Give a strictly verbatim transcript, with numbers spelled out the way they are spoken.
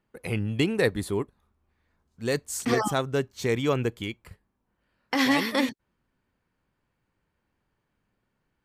ending the episode, let's let's have the cherry on the cake. Can we